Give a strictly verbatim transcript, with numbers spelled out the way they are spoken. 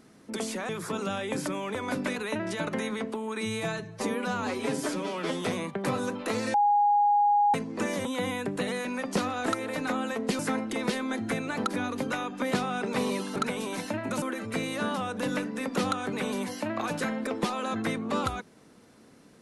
तू शह फलाई सोनिया मैं तेरे जड़दी भी पूरी है चढ़ाई सोनिए कल तेरे तेन चारे नाल चुसा किवें मैं किन्ना करदा प्यार नी नी दौड़ गया दिल दी तार नी आ चक पाला बीबा